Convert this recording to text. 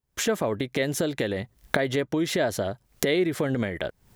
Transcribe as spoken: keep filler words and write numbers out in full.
खुबश्या फावटीं कॅन्सल केलें, काय जे पयशे आसा, तेय रिफंड मेळटात.